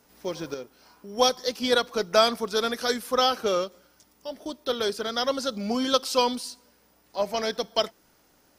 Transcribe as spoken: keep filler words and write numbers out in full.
Voorzitter, wat ik hier heb gedaan, voorzitter, en ik ga u vragen om goed te luisteren. En daarom is het moeilijk soms om vanuit de partij